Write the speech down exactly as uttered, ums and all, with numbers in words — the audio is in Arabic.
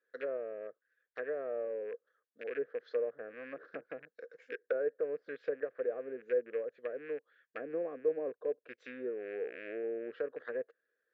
حاجة حاجة مقرفة بصراحة يعني أنا يعني أنت بُص بتشجّع فريق عامل إزاي دلوقتي، مع إنه مع إنهم عندهم ألقاب كتير و و وشاركوا في حاجات